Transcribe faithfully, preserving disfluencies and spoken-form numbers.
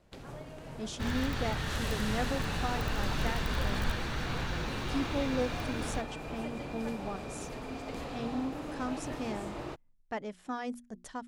and she knew that she would never cry like that again. People live through such pain only once. Pain comes again, but it finds a tough